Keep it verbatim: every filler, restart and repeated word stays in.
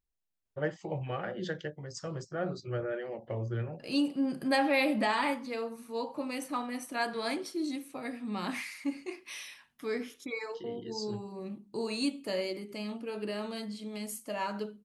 Vai formar e já quer começar o mestrado? Você não vai dar nenhuma pausa, não? E, na verdade, eu vou começar o mestrado antes de formar, porque Que isso? o, o ITA, ele tem um programa de mestrado